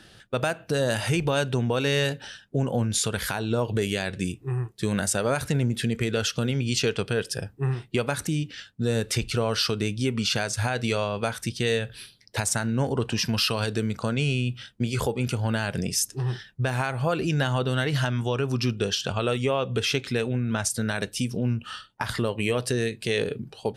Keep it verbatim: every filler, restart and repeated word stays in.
و بعد هی باید دنبال اون عنصر خلاق بگردی توی اون اثر و وقتی نمیتونی پیداش کنی میگی چرت و پرته. یا وقتی تکرار شدگی بیش از حد یا وقتی که تصنع رو توش مشاهده میکنی میگی خب این که هنر نیست. به هر حال این نهاد هنری همواره وجود داشته، حالا یا به شکل اون متن نراتیو، اون اخلاقیات که خب